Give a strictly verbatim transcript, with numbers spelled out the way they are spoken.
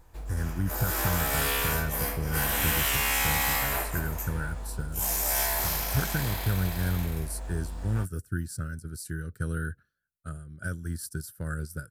And we've touched on it back uh, before in previous episodes about serial killer episodes. Uh, hurting or killing animals is one of the three signs of a serial killer, um, at least as far as that